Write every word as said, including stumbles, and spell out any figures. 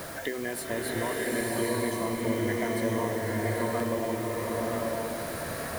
Activeness has not been clearly shown for mechanside or microcardial.